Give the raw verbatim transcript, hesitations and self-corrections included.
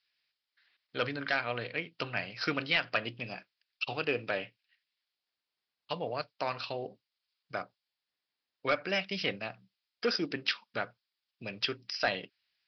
แล้วพี่ต้นกล้าเขาเลยเอ้ยตรงไหนคือมันแยกไปนิดนึงอ่ะเขาก็เดินไปเขาบอกว่าตอนเขาแบบแว็บแรกที่เห็นนะก็คือเป็นชุดแบบเหมือนชุดใส่